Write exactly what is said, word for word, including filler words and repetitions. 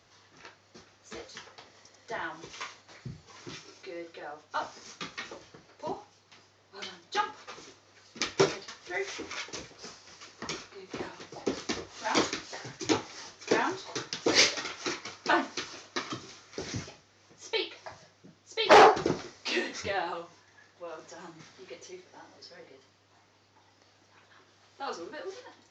Sit. Down. Good girl. Up. Paw. Well done. Jump. Good. Through. Good girl. Round. Round. Bang. Speak. Speak. Good girl. Well done. You get two for that. That was very good. That was all of it, wasn't it?